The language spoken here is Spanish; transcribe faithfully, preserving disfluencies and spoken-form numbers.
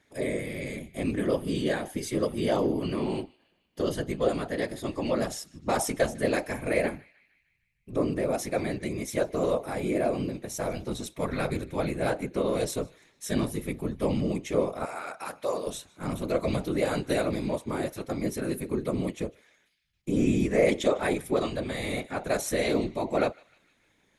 eh, embriología, fisiología uno, todo ese tipo de materias que son como las básicas de la carrera, donde básicamente inicia todo, ahí era donde empezaba. Entonces, por la virtualidad y todo eso, se nos dificultó mucho a, a todos. A nosotros como estudiantes, a los mismos maestros también se les dificultó mucho. Y de hecho, ahí fue donde me atrasé un poco la,